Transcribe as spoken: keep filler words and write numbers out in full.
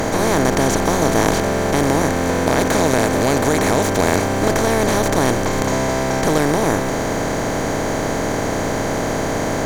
plan that does all of that, and more. I call that one great health plan. McLaren Health Plan. To learn more,